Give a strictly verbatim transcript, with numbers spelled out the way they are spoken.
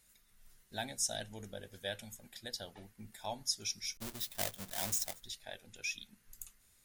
Lange Zeit wurde bei der Bewertung von Kletterrouten kaum zwischen Schwierigkeit und Ernsthaftigkeit unterschieden.